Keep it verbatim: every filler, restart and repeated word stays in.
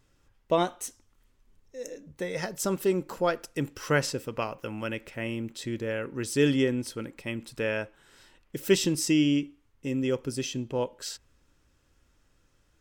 But they had something quite impressive about them when it came to their resilience, when it came to their efficiency in the opposition box.